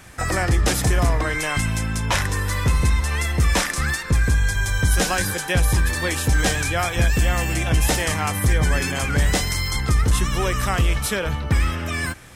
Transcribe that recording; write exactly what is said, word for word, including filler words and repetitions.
I gladly risk it all right now. It's a life or death situation, man. Y'all, y'all, y'all don't really understand how I feel right now, man. It's your boy Kanye Titter.